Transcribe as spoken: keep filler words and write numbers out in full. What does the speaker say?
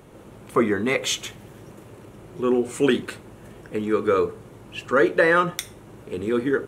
for your next little fleek. And you'll go straight down and you'll hear it